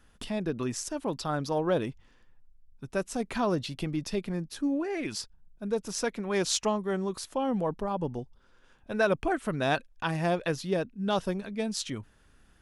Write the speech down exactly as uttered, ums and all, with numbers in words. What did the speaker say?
candidly several times already, that that psychology can be taken in two ways, and that the second way is stronger and looks far more probable, and that apart from that, I have as yet nothing against you.